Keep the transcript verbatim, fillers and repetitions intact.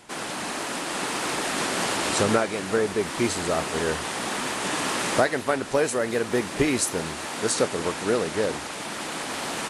So I'm not getting very big pieces off of here. If I can find a place where I can get a big piece, then this stuff would work really good.